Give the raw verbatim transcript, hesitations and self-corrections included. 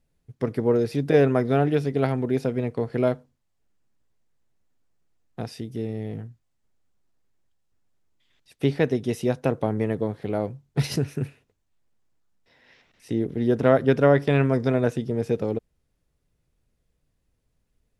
Porque por decirte del McDonald's, yo sé que las hamburguesas vienen congeladas. Así que fíjate que sí, hasta el pan viene congelado. Sí, yo, traba- yo trabajé en el McDonald's, así que me sé todo.